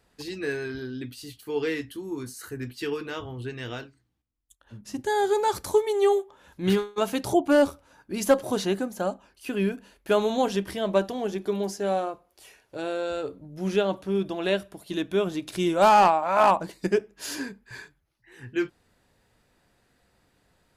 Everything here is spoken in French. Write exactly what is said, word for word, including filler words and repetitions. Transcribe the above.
J'imagine euh, les petites forêts et tout, ce seraient des petits renards en général. C'était un renard trop mignon, mais il m'a fait trop peur. Il s'approchait comme ça, curieux. Puis à un moment, j'ai pris un bâton et j'ai commencé à euh, bouger un peu dans l'air pour qu'il ait peur. J'ai crié ah ah. Le